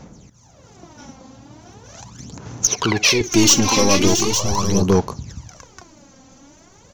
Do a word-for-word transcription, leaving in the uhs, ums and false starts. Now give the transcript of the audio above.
Включи песню «Холодок». Холодок.